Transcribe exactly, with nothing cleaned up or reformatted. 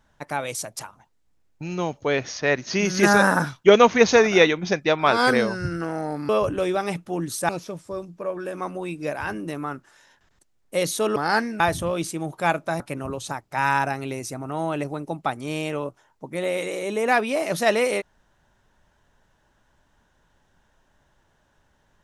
la cabeza, chavo. No puede ser. Sí, sí. Nah. Esa, yo no fui ese día, yo me sentía mal, ah, creo. No, lo, lo iban a expulsar. Eso fue un problema muy grande, man. Eso, man, eso hicimos cartas que no lo sacaran y le decíamos, no, él es buen compañero, porque él, él era bien, o sea, él,